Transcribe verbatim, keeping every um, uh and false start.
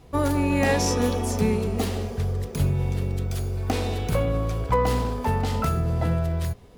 Moje srdci.